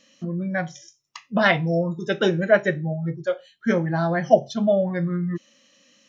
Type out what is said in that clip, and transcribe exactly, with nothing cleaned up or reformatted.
มึงมึงนัดบ่ายโมงกูจะตื่นตั้งแต่เจ็ดโมงเลยกูจะเผื่อเวลาไว้หกชั่วโมงเลยมึง